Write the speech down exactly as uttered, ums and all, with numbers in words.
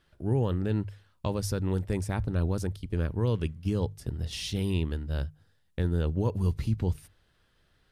rule. And then all of a sudden when things happened, I wasn't keeping that rule, the guilt and the shame and the, and the, what will people th-